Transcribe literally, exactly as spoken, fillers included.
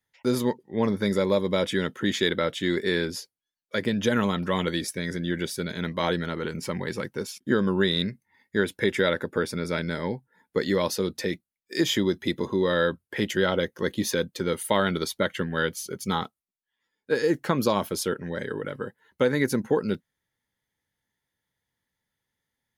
This is one of the things I love about you and appreciate about you is, like, in general, I'm drawn to these things, and you're just an, an embodiment of it in some ways like this. You're a Marine. You're as patriotic a person as I know, but you also take issue with people who are patriotic, like you said, to the far end of the spectrum where it's it's not, it comes off a certain way or whatever. But I think it's important to